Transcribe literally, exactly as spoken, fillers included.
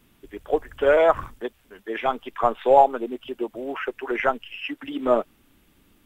des producteurs, des, des gens qui transforment, des métiers de bouche, tous les gens qui subliment